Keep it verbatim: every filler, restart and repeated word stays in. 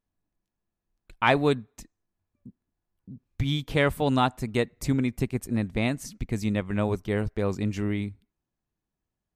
I would be careful not to get too many tickets in advance because you never know with Gareth Bale's injury